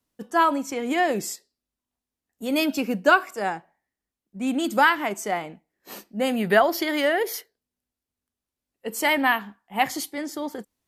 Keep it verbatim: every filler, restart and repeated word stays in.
totaal niet serieus. Je neemt je gedachten die niet waarheid zijn, neem je wel serieus. Het zijn maar hersenspinsels. Het